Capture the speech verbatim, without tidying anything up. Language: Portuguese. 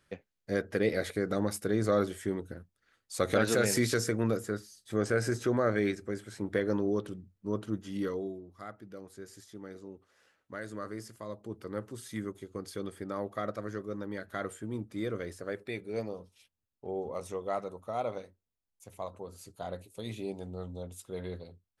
É, tre- acho que dá umas três horas de filme, cara. Só que a hora que Mais você ou assiste a menos. segunda, se se você assistir uma vez, depois, tipo assim, pega no outro, no outro dia, ou rapidão, você assistir mais um, mais uma vez, você fala, puta, não é possível o que aconteceu no final. O cara tava jogando na minha cara o filme inteiro, velho. Você vai pegando o, as jogadas do cara, velho. Você fala, pô, esse cara aqui foi gênio na na hora de escrever, velho.